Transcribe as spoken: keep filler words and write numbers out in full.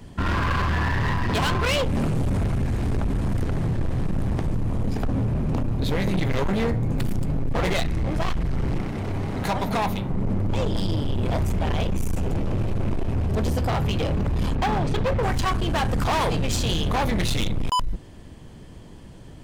You hungry? Is there anything even over here? What again? What's that? A cup of coffee. Hey, that's nice. What does the coffee do? Oh, some people were talking about the coffee oh, machine. Coffee machine.